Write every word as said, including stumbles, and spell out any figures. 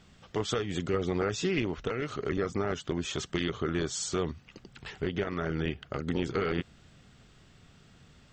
в профсоюзе граждан России. И, во-вторых, я знаю, что вы сейчас поехали с региональной организацией,